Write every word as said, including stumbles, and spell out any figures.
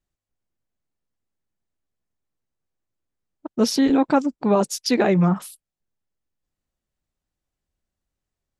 私の家族は父がいます。